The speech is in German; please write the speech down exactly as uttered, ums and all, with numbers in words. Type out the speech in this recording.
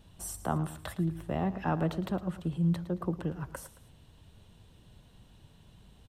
Das Dampftriebwerk arbeitete auf die hintere Kuppelachse.